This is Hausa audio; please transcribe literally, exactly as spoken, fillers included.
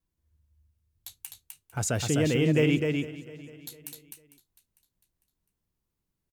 hasashen yanayin dare.